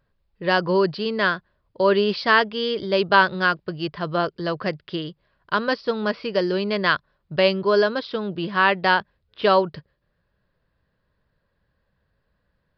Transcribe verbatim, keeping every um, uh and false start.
ꯔꯥꯘꯣꯖꯤꯅ ꯑꯣꯔꯤꯁꯥꯒꯤ ꯂꯩꯕꯥꯛꯉꯥꯛꯄꯒꯤ ꯊꯕꯛ ꯂꯧꯈꯠꯈꯤ ꯑꯃꯁꯨꯡ ꯃꯁꯤꯒ ꯂꯣꯏꯅꯅ ꯕꯦꯡꯒꯣꯜ ꯑꯃꯁꯨꯡ ꯕꯤꯍꯥꯔꯗ ꯆꯧꯊ